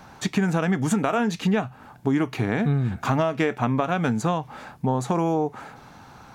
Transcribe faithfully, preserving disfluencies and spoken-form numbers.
지키는 사람이 무슨 나라를 지키냐 뭐 이렇게 음. 강하게 반발하면서 뭐 서로